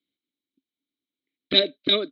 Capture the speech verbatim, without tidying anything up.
Tá, tá,